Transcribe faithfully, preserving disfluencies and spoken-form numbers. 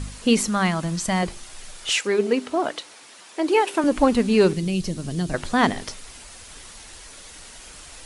He smiled and said, "Shrewdly put, and yet from the point of view of the native of another planet."